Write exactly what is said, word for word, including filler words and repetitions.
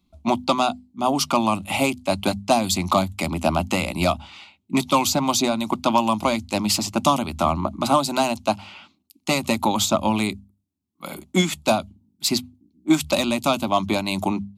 mutta mä, mä uskallan heittäytyä täysin kaikkeen, mitä mä teen. Ja nyt on ollut semmoisia niin kuin tavallaan projekteja, missä sitä tarvitaan. Mä, mä sanoisin näin, että T T K:ssa oli yhtä, siis yhtä ellei taitavampia niin kuin